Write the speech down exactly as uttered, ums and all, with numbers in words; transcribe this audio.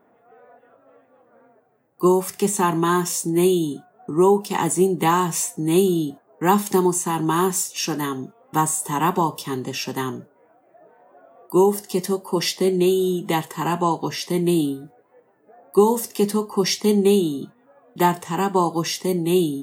گفت که سرمست نی، رو که از این دست نی. رفتم و سرمست شدم و از طرب آکنده شدم. گفت که تو کشته نی، در طرب آغشته نی. گفت که تو کشته نی، در طرب آغشته نی.